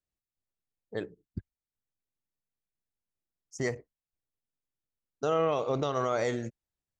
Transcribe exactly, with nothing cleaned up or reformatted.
El, sí, es- no, no, no, no, no, no.